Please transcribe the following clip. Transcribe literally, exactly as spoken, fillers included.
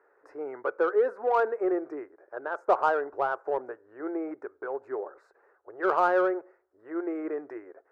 team, but there is one in Indeed, and that's the hiring platform that you need to build yours. When you're hiring, you need Indeed.